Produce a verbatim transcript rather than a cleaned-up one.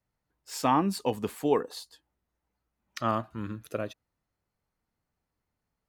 Sons of the Forest. А, угу, вторая часть.